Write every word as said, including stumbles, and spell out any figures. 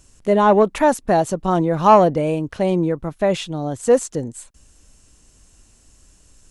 then I will trespass upon your holiday and claim your professional assistance.